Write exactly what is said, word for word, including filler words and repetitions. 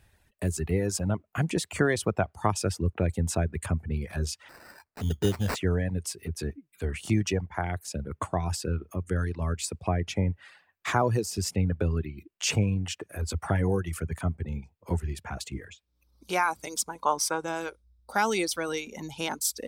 as it is. And I'm I'm just curious what that process looked like inside the company as in the business you're in. It's it's a there's huge impacts and across a, a very large supply chain. How has sustainability changed as a priority for the company over these past years? Yeah, thanks, Michael. So the Crowley has really enhanced